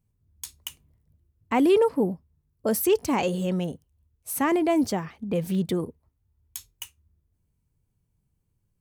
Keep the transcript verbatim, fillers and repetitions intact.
Ali Nuhu, Osita Eheme, Sani Danja, Davido.